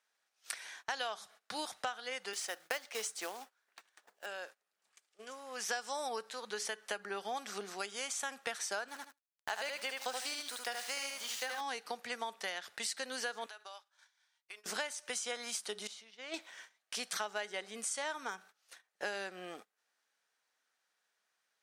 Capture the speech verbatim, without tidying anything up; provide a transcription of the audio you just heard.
Alors, pour parler de cette belle question, euh, nous avons autour de cette table ronde, vous le voyez, cinq personnes avec, avec des, des profils tout à fait différents et complémentaires, puisque nous avons d'abord une vraie spécialiste du sujet qui travaille à l'INSERM, euh,